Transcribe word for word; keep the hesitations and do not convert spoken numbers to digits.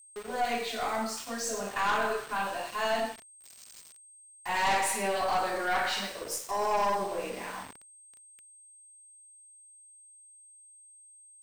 your legs, your arms, torso, and out of the crown of the head. Exhale, other direction. It goes all the way down.